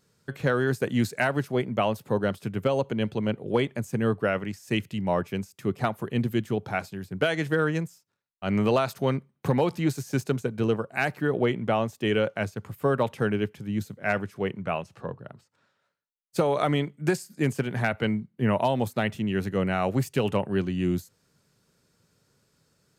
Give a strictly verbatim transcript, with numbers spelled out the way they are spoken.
carriers that use average weight and balance programs to develop and implement weight and center of gravity safety margins to account for individual passengers and baggage variance. And then the last one, promote the use of systems that deliver accurate weight and balance data as the preferred alternative to the use of average weight and balance programs. So, I mean, this incident happened, you know, almost nineteen years ago now. We still don't really use